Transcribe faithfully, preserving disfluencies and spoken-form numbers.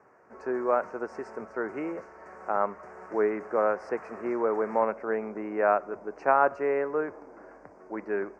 to, uh, to the system through here. Um, we've got a section here where we're monitoring the, uh, the, the charge air loop. We do